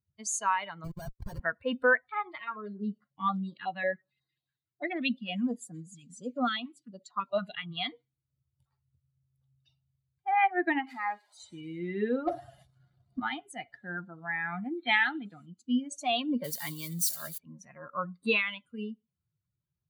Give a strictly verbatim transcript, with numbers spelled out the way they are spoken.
side on the left side of our paper and our leek on the other. We're going to begin with some zigzag lines for the top of onion. And we're going to have two lines that curve around and down. They don't need to be the same because onions are things that are organically